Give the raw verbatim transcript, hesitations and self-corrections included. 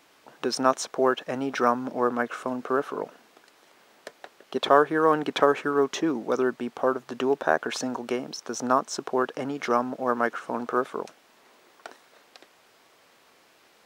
does not support any drum or microphone peripheral. Guitar Hero and Guitar Hero two, whether it be part of the dual pack or single games, does not support any drum or microphone peripheral.